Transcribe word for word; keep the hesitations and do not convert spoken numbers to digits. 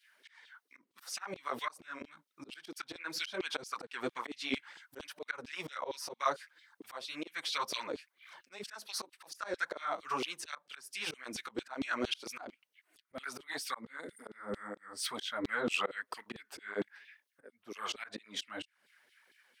Sami we własnym życiu codziennym słyszymy często takie wypowiedzi wręcz pogardliwe o osobach właśnie niewykształconych. No i w ten sposób powstaje taka różnica prestiżu między kobietami a mężczyznami. Ale z drugiej strony e, słyszymy, że kobiety dużo rzadziej niż mężczyźni